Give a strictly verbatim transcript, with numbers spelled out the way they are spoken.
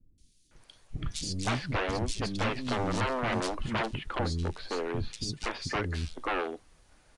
This game is based on the long-running French comic book series Asterix, Gaul.